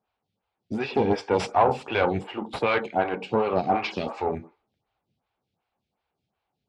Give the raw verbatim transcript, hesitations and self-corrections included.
Sicher ist das Aufklärungsflugzeug eine teure Anschaffung.